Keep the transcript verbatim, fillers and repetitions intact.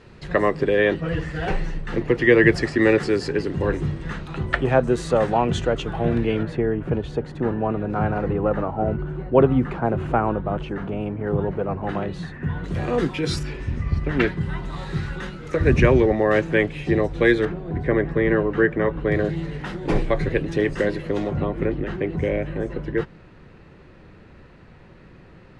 To come out today and, and put together a good sixty minutes is, is important. You had this uh, long stretch of home games here. You finished six two and one in the nine out of the eleven at home. What have you kind of found about your game here a little bit on home ice? Um, just starting to, starting to gel a little more, I think. You know, plays are becoming cleaner. We're breaking out cleaner. You know, pucks are hitting tape. Guys are feeling more confident, and I think, uh, I think that's a good